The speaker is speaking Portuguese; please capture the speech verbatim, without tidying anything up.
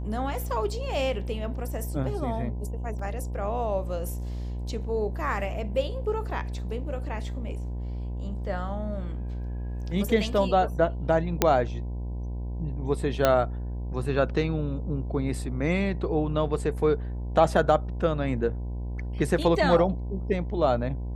não é só o dinheiro, tem um processo super ah, sim, longo, sim. Você faz várias provas, tipo, cara, é bem burocrático, bem burocrático mesmo. Então... Em questão que... da, da, da linguagem, você já, você já tem um, um conhecimento ou não, você foi, tá se adaptando ainda? Porque você então, falou que morou um tempo lá, né?